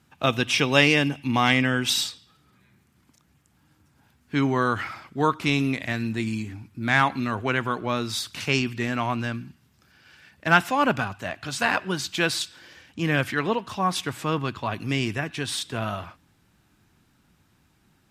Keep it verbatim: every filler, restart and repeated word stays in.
of the Chilean miners who were working and the mountain or whatever it was caved in on them. And I thought about that because that was just, you know, if you're a little claustrophobic like me, that just, uh,